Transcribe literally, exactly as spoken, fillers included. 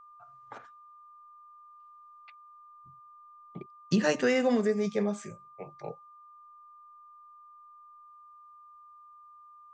意外と英語も全然いけますよ、本当。